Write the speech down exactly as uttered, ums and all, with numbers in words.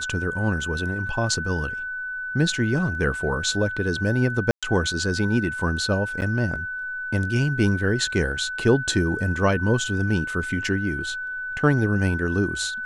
to their owners was an impossibility. Mister Young, therefore, selected as many of the best horses as he needed for himself and men, and game being very scarce, killed two and dried most of the meat for future use, turning the remainder loose.